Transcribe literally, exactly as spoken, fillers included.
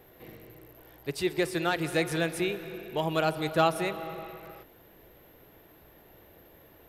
The chief guest tonight, His Excellency Mohammad Azmi Tasim.